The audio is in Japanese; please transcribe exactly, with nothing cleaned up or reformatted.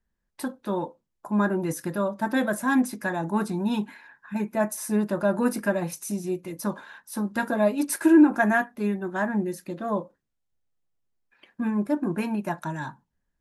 ちょっと困るんですけど、例えばさんじからごじに配達するとか、ごじからしちじって、そう、そう、だからいつ来るのかなっていうのがあるんですけど、うん、でも便利だから、